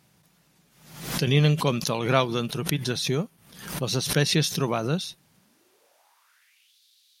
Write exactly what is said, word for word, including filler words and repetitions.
Tenint en compte el grau d'antropització, les espècies trobades